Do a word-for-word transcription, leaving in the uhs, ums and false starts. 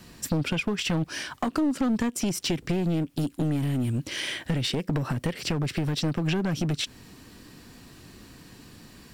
z tą przeszłością, o konfrontacji z cierpieniem i umieraniem. Rysiek, bohater, chciałby śpiewać na pogrzebach i być